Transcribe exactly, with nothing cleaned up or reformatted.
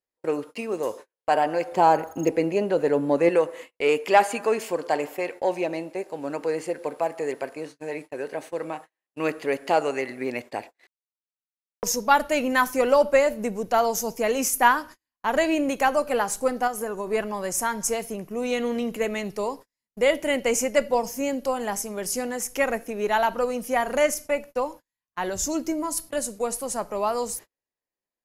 productivo para no estar dependiendo de los modelos eh, clásicos y fortalecer, obviamente, como no puede ser por parte del Partido Socialista de otra forma, nuestro estado del bienestar. Por su parte, Ignacio López, diputado socialista, ha reivindicado que las cuentas del gobierno de Sánchez incluyen un incremento del treinta y siete por ciento en las inversiones que recibirá la provincia respecto a los últimos presupuestos aprobados.